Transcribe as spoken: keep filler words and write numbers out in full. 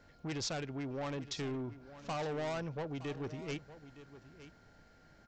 we decided we wanted to follow on what we did with the eight